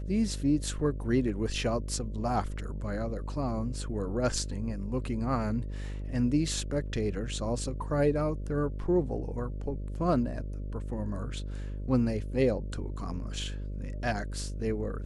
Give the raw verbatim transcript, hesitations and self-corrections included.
These feats were greeted with shouts of laughter by other clowns who were resting and looking on, and these spectators also cried out their approval or poked fun at the performers when they failed to accomplish the acts they were